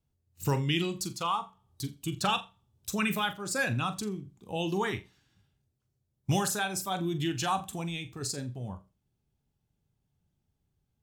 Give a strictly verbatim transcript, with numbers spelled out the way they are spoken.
from middle to top to, to top twenty-five percent, not to all the way. More satisfied with your job, twenty-eight percent more.